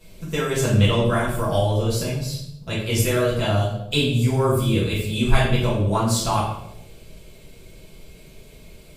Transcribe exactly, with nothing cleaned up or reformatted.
there is a middle ground for all of those things? Like, is there like a, in your view, if you had to make a one-stop